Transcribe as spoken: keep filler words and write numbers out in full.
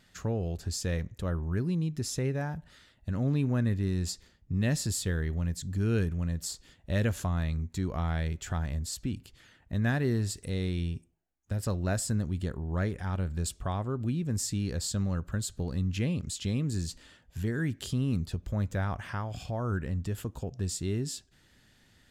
control to say, do I really need to say that? And only when it is necessary, when it's good, when it's edifying, do I try and speak. And that is a that's a lesson that we get right out of this proverb. We even see a similar principle in James. James is very keen to point out how hard and difficult this is.